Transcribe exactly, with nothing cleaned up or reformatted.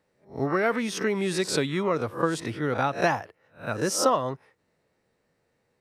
or wherever you stream music, so you are the first to hear about that. Now, this song